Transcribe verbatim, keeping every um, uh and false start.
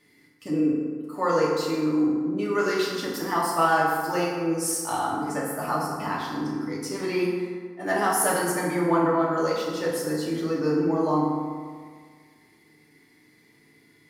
can correlate to new relationships in house five, flings, um, because that's the house of passions and creativity. And then house seven is going to be your one-to-one relationships, so it's usually the more long